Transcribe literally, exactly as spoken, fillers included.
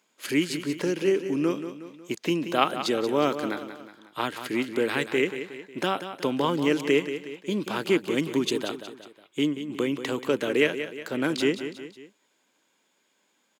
Fridge ᱵᱷᱤᱛᱟᱹᱨ ᱨᱮ ᱩᱱᱟᱹᱜ ᱤᱛᱤᱧ ᱫᱟᱜ ᱡᱟᱨᱣᱟ ᱟᱠᱟᱱᱟ ᱟᱨ ᱯᱷᱨᱤᱡ ᱵᱮᱲᱦᱟᱭᱛᱮ ᱫᱟᱜ ᱛᱚᱸᱵᱟᱣ ᱧᱮᱞᱛᱮ ᱤᱧ ᱵᱷᱟᱜᱮ ᱵᱟᱹᱧ ᱵᱩᱡ ᱮᱫᱟ᱾ ᱤᱧ ᱵᱟᱹᱧ ᱴᱷᱟᱹᱣᱠᱟᱹ ᱫᱟᱲᱮᱭᱟᱜ ᱠᱟᱱᱟ ᱡᱮ